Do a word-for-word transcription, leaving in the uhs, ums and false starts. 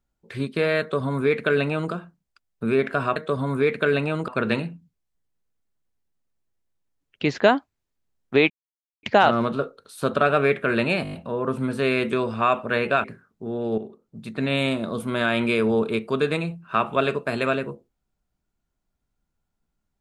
ठीक है, तो हम वेट कर लेंगे उनका। वेट का हाफ तो हम वेट कर लेंगे उनका कर देंगे। किसका? वेट का अ, आप? मतलब सत्रह का वेट कर लेंगे, और उसमें से जो हाफ रहेगा वो जितने उसमें आएंगे वो एक को दे देंगे, हाफ वाले को, पहले वाले को।